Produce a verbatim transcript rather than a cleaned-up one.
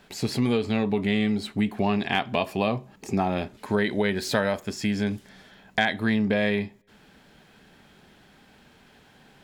So some of those notable games, week one at Buffalo. It's not a great way to start off the season. At Green Bay.